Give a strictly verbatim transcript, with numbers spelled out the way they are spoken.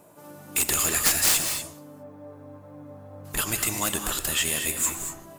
et de relaxation. Permettez-moi de partager avec vous